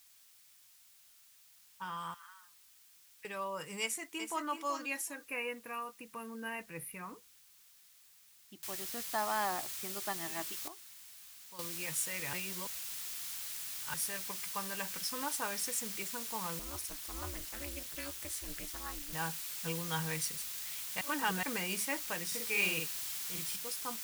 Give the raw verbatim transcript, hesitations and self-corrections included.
Ah, pero en ese tiempo Ese no tiempo podría ser que haya entrado tipo en una depresión. y por eso estaba siendo tan errático. Podría ser algo. Hacer, porque cuando las personas a veces empiezan con algunos trastornos mentales, yo creo que se empiezan a ayudar algunas veces. Ya con la que me dices, parece que el chico está un